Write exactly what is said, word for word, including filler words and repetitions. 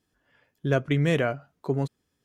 La primera, como